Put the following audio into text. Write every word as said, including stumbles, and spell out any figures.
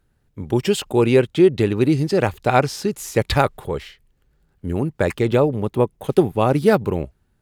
بہٕ چھس کورئیر چہ ڈلیوری ہنٛز رفتارٕ سۭتۍ سیٹھاہ خوش۔ میون پیکج آو متوقع کھۄتہٕ واریاہ برٛونٛہہ۔